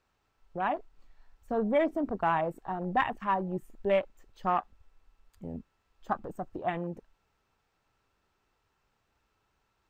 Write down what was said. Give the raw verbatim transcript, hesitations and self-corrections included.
right? So very simple, guys. Um, that's how you split, chop, you know, chop bits off the end.